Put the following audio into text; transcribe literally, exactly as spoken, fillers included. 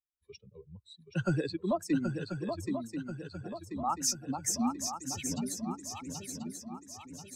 Verstanden, aber Maxi verstanden. Du Maxi, du Maxi, du Maxi, du Maxi, du Maxi, Maxi, Maxi, Maxi, Maxi, Maxi, Maxi,